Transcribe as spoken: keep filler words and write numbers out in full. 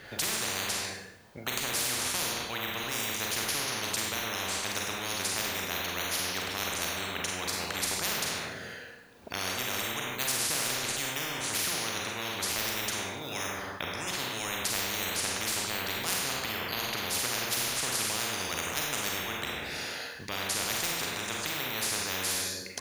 Do that because you hope or you believe that your children will do better and that the world is heading in that direction and you're part of that movement towards more peaceful parenting. Uh, you know, you wouldn't necessarily, if you knew for sure that the world was heading into a war, a brutal war in ten years, and peaceful parenting might not be your optimal strategy for survival or whatever. I don't know, maybe it would be. But uh, I think that the feeling is that there's